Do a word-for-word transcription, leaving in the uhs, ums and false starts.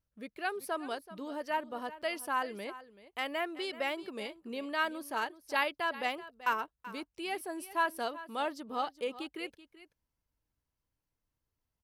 विक्रम सम्वत दू हजार बहत्तरि सालमे एनएमबी बैंकमे निम्नानुसार चारिटा बैंक आ वित्तीय संस्थासब मर्ज भऽ एकीकृत